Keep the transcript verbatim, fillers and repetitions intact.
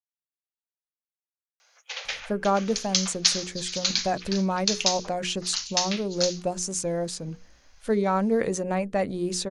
For God defends, said Sir Tristram, that through my default thou shouldst longer live. Thus the Saracen. For yonder is a knight that ye, Sir